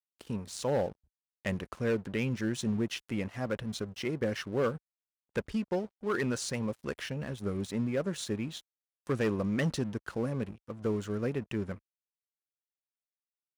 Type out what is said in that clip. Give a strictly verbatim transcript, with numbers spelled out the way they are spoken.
King Saul, and declared the dangers in which the inhabitants of Jabesh were, the people were in the same affliction as those in the other cities, for they lamented the calamity of those related to them.